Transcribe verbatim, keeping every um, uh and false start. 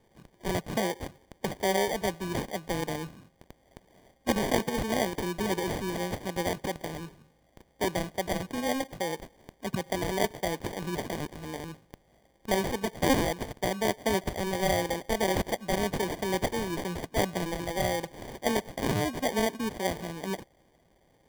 and a tent instead of a beast of burden. The disciples went and did as Jesus had directed them. They left the donkey and the colt and put them in their coats, and he sent them in. Most of the crowd spread their coats in the road, and others cut branches from the trees and spread them in the road. And the crowds that went before him and the